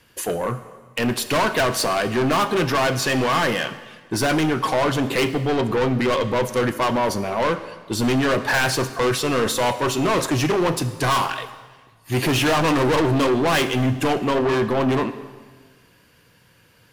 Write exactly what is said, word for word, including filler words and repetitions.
for, and it's dark outside, you're not going to drive the same way I am. Does that mean your car's incapable of going above thirty-five miles an hour? Does it mean you're a passive person or a soft person? No, it's because you don't want to die. Because you're out on the road with no light and you don't know where you're going. You don't